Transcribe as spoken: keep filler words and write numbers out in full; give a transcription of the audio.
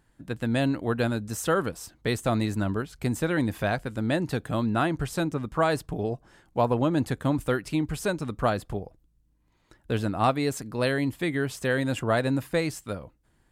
that the men were done a disservice based on these numbers, considering the fact that the men took home nine percent of the prize pool, while the women took home thirteen percent of the prize pool. There's an obvious, glaring figure staring us right in the face, though.